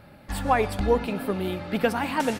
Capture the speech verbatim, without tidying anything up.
That's why it's working for me, because I haven't